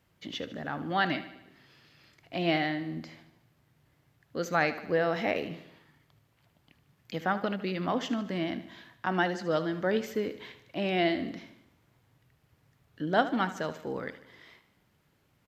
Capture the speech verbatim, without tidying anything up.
relationship that I wanted. And was like, well, hey, if I'm going to be emotional, then I might as well embrace it and love myself for it.